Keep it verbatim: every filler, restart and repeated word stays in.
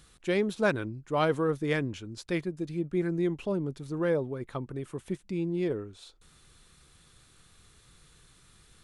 James Lennon, driver of the engine, stated that he had been in the employment of the railway company for fifteen years.